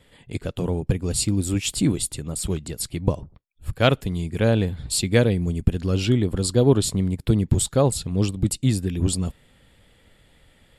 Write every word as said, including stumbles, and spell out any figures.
и которого пригласил из учтивости на свой детский бал. В карты не играли, сигары ему не предложили, в разговоры с ним никто не пускался, может быть, издали узнав.